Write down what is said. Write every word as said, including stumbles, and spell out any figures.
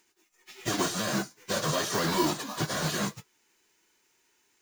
It was then that the Viceroy moved to Panjim.